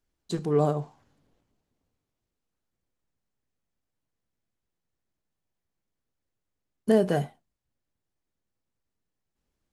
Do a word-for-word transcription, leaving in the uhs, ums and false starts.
몰라요. 네네.